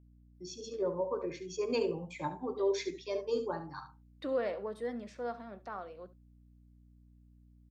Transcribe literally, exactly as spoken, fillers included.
信息流或者是一些内容全部都是偏悲观的。对，我觉得你说的很有道理。我